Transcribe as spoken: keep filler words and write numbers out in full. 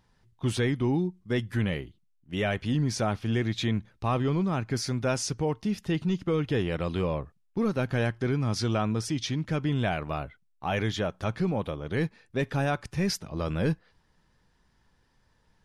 Kuzeydoğu ve Güney. V I P misafirler için pavyonun arkasında sportif teknik bölge yer alıyor. Burada kayakların hazırlanması için kabinler var. Ayrıca takım odaları ve kayak test alanı,